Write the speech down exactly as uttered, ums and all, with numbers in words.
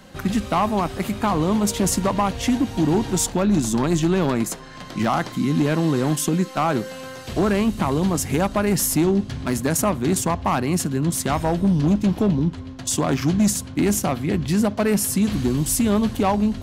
Acreditavam até que Calamas tinha sido abatido por outras coalizões de leões, já que ele era um leão solitário. Porém, Calamas reapareceu, mas dessa vez sua aparência denunciava algo muito incomum. Sua juba espessa havia desaparecido, denunciando que algo